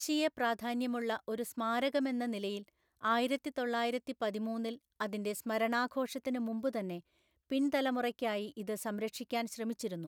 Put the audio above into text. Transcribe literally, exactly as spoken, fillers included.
ദേശീയ പ്രാധാന്യമുള്ള ഒരു സ്മാരകമെന്ന നിലയിൽ ആയിരത്തിതൊള്ളായിരത്തിപതിമൂന്നിൽ അതിന്റെ സ്മരണാഘോഷത്തിന് മുമ്പുതന്നെ പിൻതലമുറയ്ക്കായി ഇത് സംരക്ഷിക്കാൻ ശ്രമിച്ചിരുന്നു.